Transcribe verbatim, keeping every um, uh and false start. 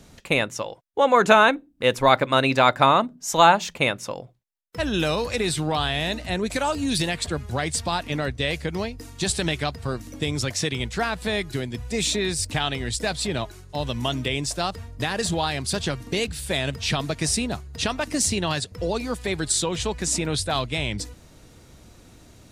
cancel. One more time, it's rocketmoney.com slash cancel. Hello, it is Ryan, and we could all use an extra bright spot in our day, couldn't we? Just to make up for things like sitting in traffic, doing the dishes, counting your steps, you know, all the mundane stuff. That is why I'm such a big fan of Chumba Casino. Chumba Casino has all your favorite social casino-style games